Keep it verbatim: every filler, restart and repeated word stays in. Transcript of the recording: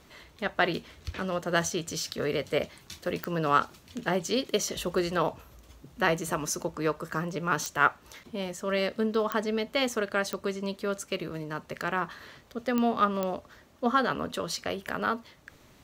やっぱりあの正しい知識を入れて取り組むのは大事で、食事の大事さもすごくよく感じました。えー、それ運動を始めて、それから食事に気をつけるようになってから、とてもあのお肌の調子がいいかな。